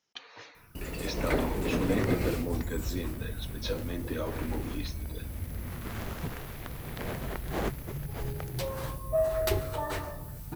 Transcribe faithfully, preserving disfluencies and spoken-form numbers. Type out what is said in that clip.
È stato consulente per molte aziende, specialmente automobilistiche.